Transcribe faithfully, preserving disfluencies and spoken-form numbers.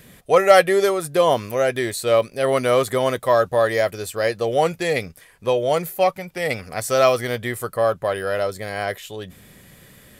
What did I do that was dumb? What did I do? So, everyone knows, going to card party after this, right? The one thing, the one fucking thing I said I was going to do for card party, right? I was going to actually